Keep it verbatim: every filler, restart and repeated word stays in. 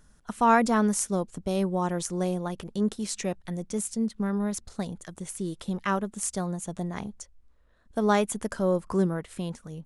Afar down the slope the bay waters lay like an inky strip, and the distant murmurous plaint of the sea came out of the stillness of the night. The lights at the cove glimmered faintly,